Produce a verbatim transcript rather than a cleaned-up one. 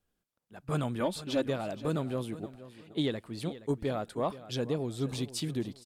La bonne ambiance, j'adhère à la bonne ambiance du groupe. Et il y a la cohésion opératoire, j'adhère aux objectifs de l'équipe.